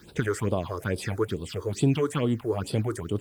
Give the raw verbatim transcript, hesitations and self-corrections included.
这就说到哈，在前不久的时候，新州教育部啊，前不久就